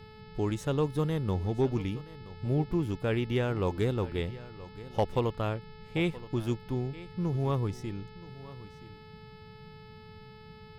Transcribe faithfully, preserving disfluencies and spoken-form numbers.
পৰিচালকজনে নহ'ব বুলি মূৰটো জোকাৰি দিয়াৰ লগে লগে সফলতাৰ শেষ সুযোগটো নোহোৱা হৈছিল।